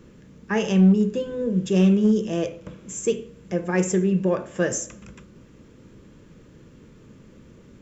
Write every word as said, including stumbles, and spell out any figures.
I am meeting Jannie at Sikh Advisory Board first